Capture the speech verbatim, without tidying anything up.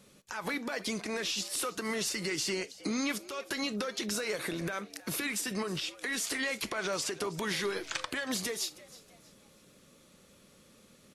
А вы, батенька, на шестисотом Мерседесе не в тот анекдотик заехали, да? Феликс Эдмундович, расстреляйте, пожалуйста, этого буржуя. Прямо здесь.